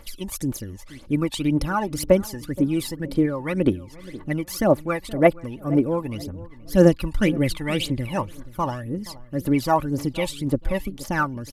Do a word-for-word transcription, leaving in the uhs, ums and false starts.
instances in which it entirely dispenses with the use of material remedies and itself works directly on the organism, so that complete restoration to health follows as the result of the suggestions of perfect soundness